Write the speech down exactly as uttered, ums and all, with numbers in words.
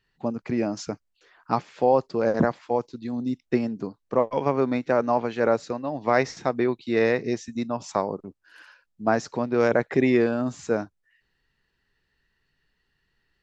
quando criança. A foto era a foto de um Nintendo. Provavelmente a nova geração não vai saber o que é esse dinossauro. Mas quando eu era criança,